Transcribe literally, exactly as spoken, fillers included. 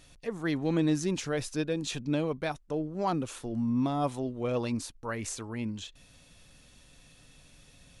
Every woman is interested and should know about the wonderful Marvel Whirling Spray Syringe.